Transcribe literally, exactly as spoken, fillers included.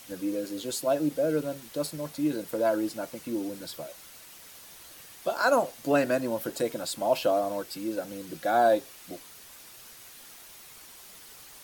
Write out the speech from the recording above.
Benavidez is just slightly better than Dustin Ortiz, and for that reason, I think he will win this fight. But I don't blame anyone for taking a small shot on Ortiz. I mean, the guy